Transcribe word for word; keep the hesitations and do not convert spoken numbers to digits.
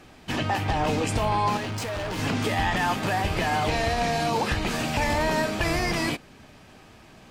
I was trying to get up and go.